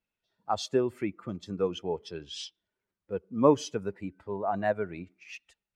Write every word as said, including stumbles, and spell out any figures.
are still frequent in those waters, but most of the people are never reached